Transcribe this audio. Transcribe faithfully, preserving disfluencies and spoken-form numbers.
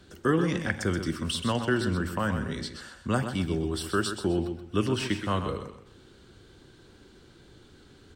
Early in activity from smelters and refineries, Black Eagle was first called Little Chicago.